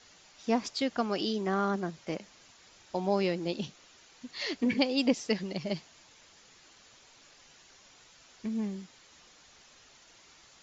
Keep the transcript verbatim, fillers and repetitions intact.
冷やし中華もいいなぁなんて思うようにね、いいですよね。うん。